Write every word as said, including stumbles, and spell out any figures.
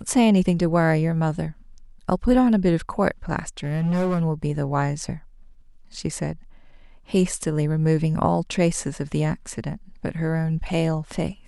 Don't say anything to worry your mother. I'll put on a bit of court plaster and no one will be the wiser," she said, hastily removing all traces of the accident but her own pale face.